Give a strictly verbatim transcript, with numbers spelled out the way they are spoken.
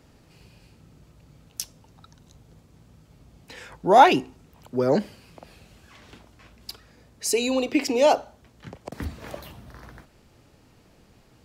Right. Well, see you when he picks me up.